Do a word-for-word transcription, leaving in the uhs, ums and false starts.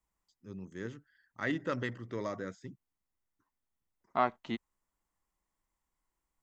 Eu não vejo. Aí também pro teu lado é assim? Aqui